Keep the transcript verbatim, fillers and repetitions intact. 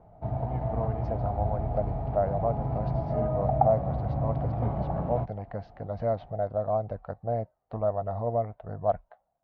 Nüüd proovin ise sama monitorita ja vaadata aastast selguvat praegustest noortest Inglismaa kohtunikest, kelle seas mõned väga andekad mehed, tulevane Howard või Mark.